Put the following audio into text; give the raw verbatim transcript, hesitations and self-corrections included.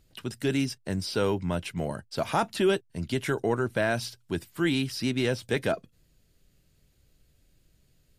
with goodies and so much more. So hop to it and get your order fast with free C V S pickup.